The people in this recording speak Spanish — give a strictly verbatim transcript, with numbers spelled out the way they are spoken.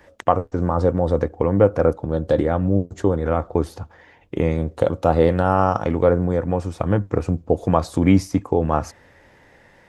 partes más hermosas de Colombia, te recomendaría mucho venir a la costa. En Cartagena hay lugares muy hermosos también, pero es un poco más turístico, más